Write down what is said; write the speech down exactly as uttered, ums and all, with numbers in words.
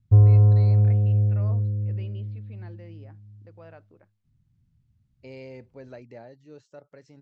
te entreguen registros de inicio y final de día, de cuadratura? Eh, pues la idea es yo estar presente